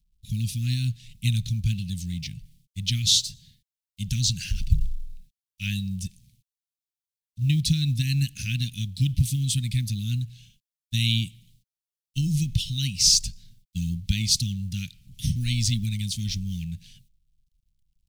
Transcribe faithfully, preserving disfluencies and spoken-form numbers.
qualifier in a competitive region. It just, it doesn't happen. And Newturn then had a, a good performance when it came to LAN. They overplaced, though, based on that crazy win against version one.